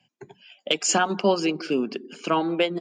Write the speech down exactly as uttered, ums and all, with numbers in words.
Examples include thrombin,